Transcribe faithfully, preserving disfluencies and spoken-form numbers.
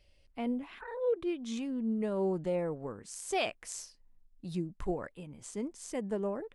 And how did you know there were six, you poor innocent? Said the Lord.